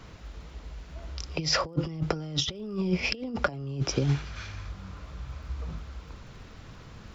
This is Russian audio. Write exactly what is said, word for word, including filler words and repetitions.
Исходное положение. Фильм комедия.